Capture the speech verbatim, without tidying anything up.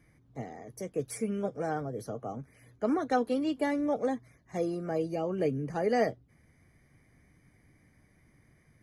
誒，即係嘅村屋啦，我哋所講。咁啊，究竟呢間屋咧係咪有靈體咧？